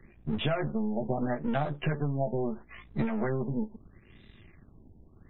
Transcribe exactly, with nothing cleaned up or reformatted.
judging upon that, not taking others in a way